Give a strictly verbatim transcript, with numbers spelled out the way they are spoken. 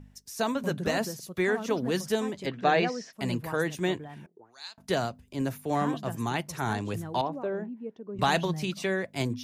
some of the best spiritual wisdom, advice, and encouragement wrapped up in the form of my time with author, Bible teacher, and